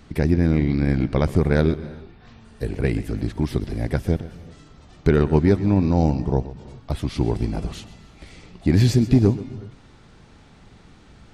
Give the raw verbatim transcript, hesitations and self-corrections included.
Y que ayer en el, en el Palacio Real el rey hizo el discurso que tenía que hacer, pero el gobierno no honró a sus subordinados. Y en ese sentido,